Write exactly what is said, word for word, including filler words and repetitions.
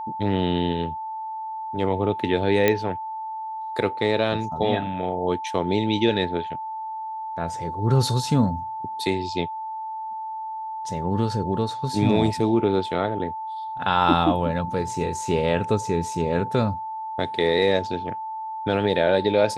Mm, yo me acuerdo que yo sabía eso. Creo que No eran sabía. como ocho mil millones, ocho. ¿Estás seguro, socio? Sí, sí, sí. Seguro, seguro, Muy socio. seguro, socio, hágale. Ah, bueno, pues sí es cierto, sí es cierto. Para que veas, socio. Bueno, mira, ahora yo le voy a hacer